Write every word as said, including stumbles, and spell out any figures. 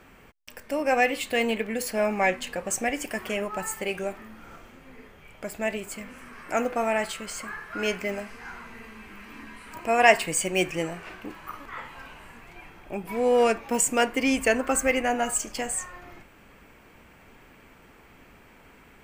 Кто говорит, что я не люблю своего мальчика? Посмотрите, как я его подстригла. Посмотрите. А ну, поворачивайся медленно. Поворачивайся медленно. Вот, посмотрите. А ну, посмотри на нас сейчас.